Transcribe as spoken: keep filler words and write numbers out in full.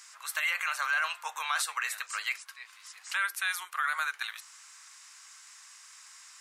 Me gustaría que nos hablara un poco más sobre este proyecto. Claro, este es un programa de televisión.